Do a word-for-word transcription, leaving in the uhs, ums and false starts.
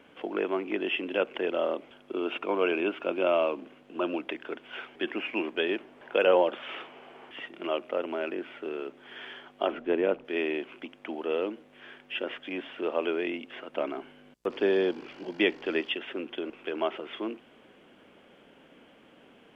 Foc la Evanghelie și în dreapta era scaunul relieviesc, avea mai multe cărți pentru slujbe care au ars în altar, mai ales a zgăreat pe pictură și a scris Halevei Satana. Toate obiectele ce sunt pe masa sfântă